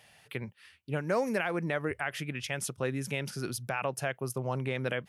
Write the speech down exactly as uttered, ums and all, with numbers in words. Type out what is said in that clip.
And, you know, knowing that I would never actually get a chance to play these games because it was BattleTech was the one game that I